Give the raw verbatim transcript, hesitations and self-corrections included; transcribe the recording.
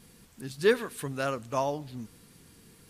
It's different from that of dogs and